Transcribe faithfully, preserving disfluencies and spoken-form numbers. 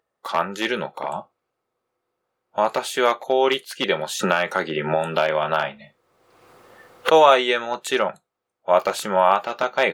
感じるのか？私は凍りつきでもしない限り問題はないね。とはいえもちろん、私も温かい